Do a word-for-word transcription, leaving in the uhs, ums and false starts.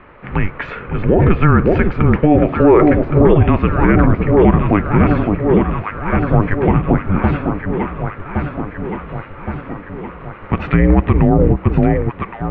leaks. As long as they're at six and twelve o'clock, it really doesn't matter if you put it like this, or if you put it like this, or if you put it like this, or if you put it like this, or if you put it like this. But staying with the normal, but staying with the normal.